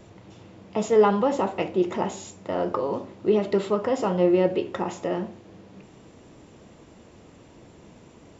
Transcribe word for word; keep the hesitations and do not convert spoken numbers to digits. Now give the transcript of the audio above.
as the numbers of active cluster go we have to focus on the real big cluster